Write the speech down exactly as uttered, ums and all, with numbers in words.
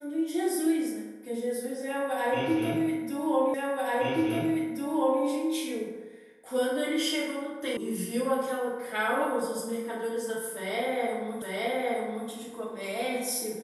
em Jesus, né? Porque Jesus é a epítome do homem, é a epítome do homem gentil. Quando ele chegou no templo e viu aquela caos, os mercadores da fé, um monte de comércio,